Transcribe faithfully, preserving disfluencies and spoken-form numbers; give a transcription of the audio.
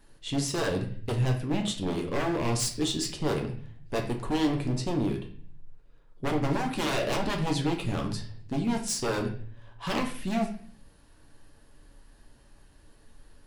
She said, "It hath reached me, O auspicious king," that the queen continued. When Bulukiya ended his recount, the youth said, "How few